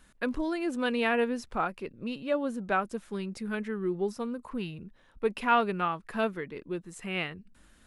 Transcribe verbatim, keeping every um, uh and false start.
and pulling his money out of his pocket, Mitya was about to fling two hundred rubles on the queen, but Kalganov covered it with his hand.